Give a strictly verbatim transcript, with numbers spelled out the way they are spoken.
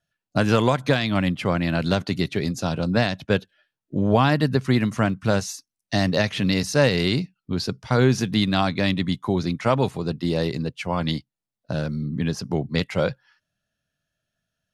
Now, there's a lot going on in Tshwane, and I'd love to get your insight on that. But why did the Freedom Front Plus and Action S A, who are supposedly now going to be causing trouble for the D A in the Tshwane um, municipal metro,